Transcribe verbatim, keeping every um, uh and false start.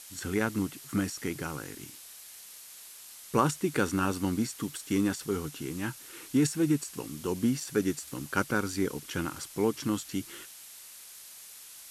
zhliadnuť v mestskej galérii. Plastika s názvom Vystúp z tieňa svojho tieňa je svedectvom doby, svedectvom katarzie občana a spoločnosti,